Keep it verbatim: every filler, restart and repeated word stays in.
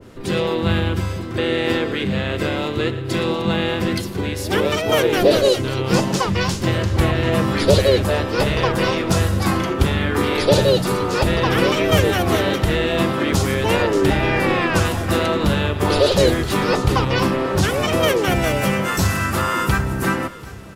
Little lamb, Mary had a little lamb, its fleece was white as snow. And everywhere that Mary went, Mary went, Mary went. And everywhere that Mary went, the lamb was sure to go.